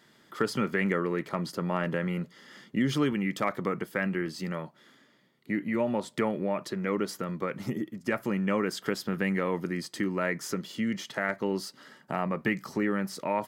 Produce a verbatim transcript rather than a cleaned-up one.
Chris Mavinga really comes to mind. I mean, usually when you talk about defenders, you know, you, you almost don't want to notice them, but definitely notice Chris Mavinga over these two legs. Some huge tackles, um, a big clearance off